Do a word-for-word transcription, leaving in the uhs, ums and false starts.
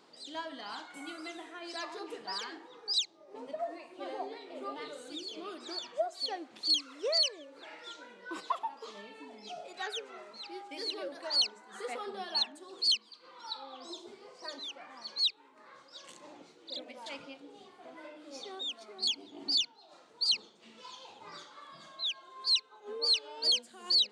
Lola, can you remember how you got onto that? In the curriculum in Math City. You're so cute. It doesn't. This, this one, girls, this one don't like talking. Do you want me to take it? Sure, sure.